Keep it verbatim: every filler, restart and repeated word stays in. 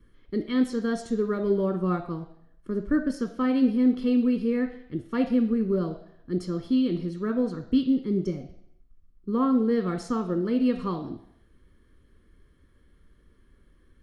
and answer thus to the rebel Lord of Arkell. For the purpose of fighting him came we here, and fight him we will, until he and his rebels are beaten and dead. Long live our sovereign Lady of Holland.